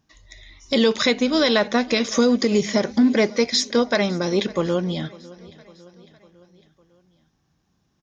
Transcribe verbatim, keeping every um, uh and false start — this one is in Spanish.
El objetivo del ataque fue utilizar un pretexto para invadir Polonia.